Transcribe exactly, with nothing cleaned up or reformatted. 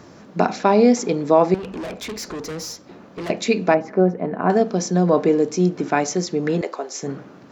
but fires involving electric scooters, electric bicycles and other personal mobility devices remain A concern